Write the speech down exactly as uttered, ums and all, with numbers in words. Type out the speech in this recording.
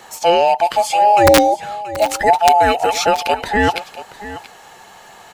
Stay because you know it's good when my shit can hurt.